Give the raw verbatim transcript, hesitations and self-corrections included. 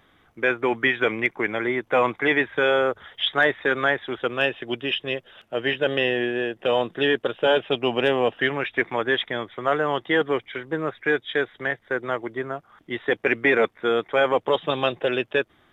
без да обиждам никой, нали, талантливи са шестнайсет, седемнайсет, осемнайсет годишни, виждам и талантливи, представят се добре в юношите, в младежки национален, отиват в чужбина, стоят шест месеца, една година и се прибират. Това е въпрос на менталитет.